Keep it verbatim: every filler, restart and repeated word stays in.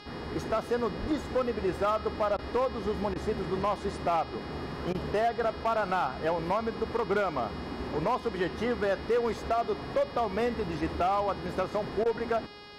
está sendo disponibilizado para todos os municípios do nosso estado. Integra Paraná é o nome do programa. O nosso objetivo é ter um estado totalmente digital, administração pública